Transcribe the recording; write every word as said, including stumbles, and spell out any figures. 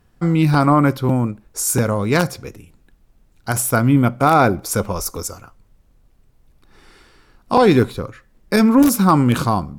میهنانتون سرایت بدین. از صمیم قلب سپاسگزارم. آقای دکتر، امروز هم میخوام